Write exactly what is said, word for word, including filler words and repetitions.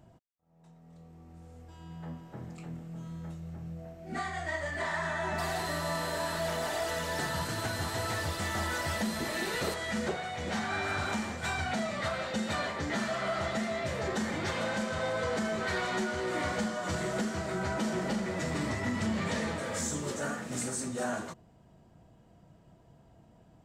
Sulla terra, isla segnale.